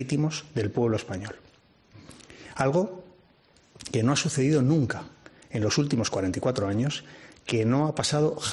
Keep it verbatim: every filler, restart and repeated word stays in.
legítimos del pueblo español. Algo que no ha sucedido nunca en los últimos cuarenta y cuatro años, que no ha pasado jamás.